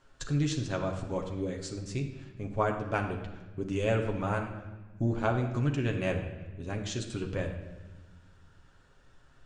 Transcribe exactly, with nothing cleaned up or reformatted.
What conditions have I forgotten, Your Excellency? Inquired the bandit, with the air of a man who, having committed an error, is anxious to repair.